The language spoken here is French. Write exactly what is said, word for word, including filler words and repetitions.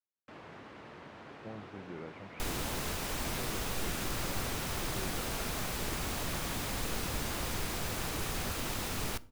onze rue de la Jonction.